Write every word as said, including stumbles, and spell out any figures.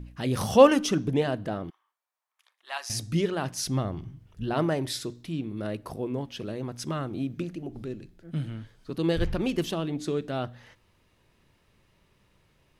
היכולת של בני אדם להסביר לעצמם למה הם סוטים מהעקרונות שלהם עצמם היא בלתי מוגבלת. Mm-hmm. זאת אומרת, תמיד אפשר למצוא את